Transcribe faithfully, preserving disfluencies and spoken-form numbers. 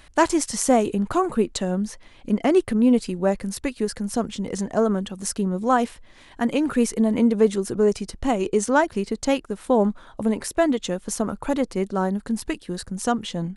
That is to say, in concrete terms, in any community where conspicuous consumption is an element of the scheme of life, an increase in an individual's ability to pay is likely to take the form of an expenditure for some accredited line of conspicuous consumption.